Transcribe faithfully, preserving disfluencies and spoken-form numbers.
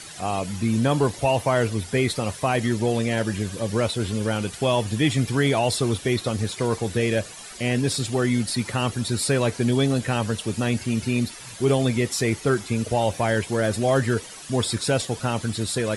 Uh, the number of qualifiers was based on a five-year rolling average of, of wrestlers in the round of twelve. Division three also was based on historical data, and this is where you'd see conferences, say like the New England Conference with nineteen teams, would only get, say, thirteen qualifiers, whereas larger, more successful conferences, say like